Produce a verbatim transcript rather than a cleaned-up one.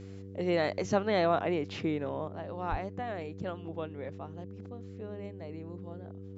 as in like it's something I want I need to train lor like !wah! every time I cannot move on very fast like people fail then like they move on lah